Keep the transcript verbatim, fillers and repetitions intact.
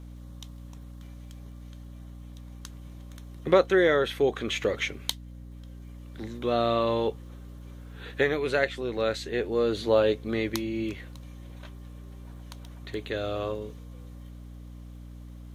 About three hours full construction. About, and it was actually less. It was like maybe take out